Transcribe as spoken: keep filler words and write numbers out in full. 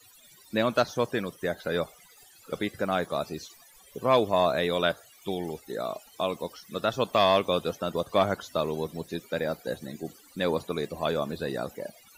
ne on tässä sotinut, tiiäksä, jo, jo pitkän aikaa. Siis rauhaa ei ole tullut ja alkoks, no tässä sota alkoi jostain tuhatkahdeksansataaluvulta, mutta sitten periaatteessa niin kuin Neuvostoliiton hajoamisen jälkeen